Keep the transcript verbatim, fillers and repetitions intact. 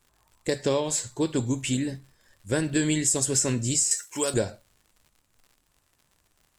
quatorze côte aux Goupils, vingt-deux mille cent soixante-dix Plouagat